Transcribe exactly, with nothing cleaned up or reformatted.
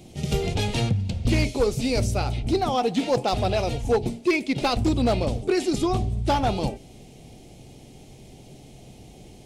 Quem cozinha sabe que na hora de botar a panela no fogo tem que estar tudo na mão. Precisou? Tá na mão.